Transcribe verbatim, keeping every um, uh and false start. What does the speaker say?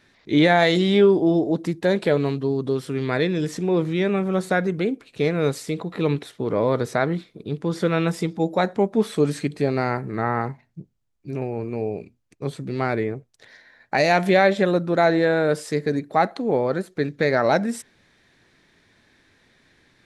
E aí o, o, o Titã, que é o nome do, do submarino, ele se movia numa velocidade bem pequena, cinco quilômetros por hora, sabe? Impulsionando assim por quatro propulsores que tinha na, na, no, no, no submarino. Aí a viagem ela duraria cerca de quatro horas para ele pegar lá de